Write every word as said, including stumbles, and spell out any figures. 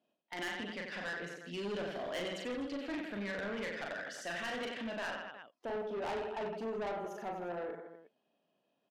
And I think your cover is beautiful, and it's really different from your earlier covers. So how did it come about? Thank you. I, I do love this cover